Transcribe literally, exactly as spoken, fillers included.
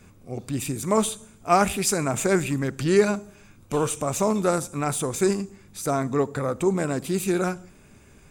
Ο πληθυσμός άρχισε να φεύγει με πλοία, προσπαθώντας να σωθεί στα αγγλοκρατούμενα κύθυρα